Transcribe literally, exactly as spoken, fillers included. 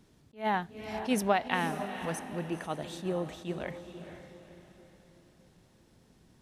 Yeah, yeah. He's what um, was, would be called a healed healer.